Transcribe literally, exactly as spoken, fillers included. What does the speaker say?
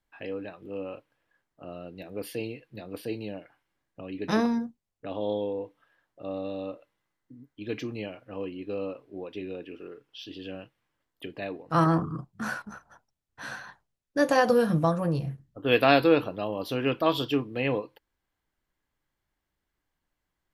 还有两个呃两个 C 两个 senior， 然后一个 junior，、嗯、然后呃一个 junior， 然后一个我这个就是实习生就带我嘛。啊，那大家都会很帮助你。对，大家都会很帮我，所以就当时就没有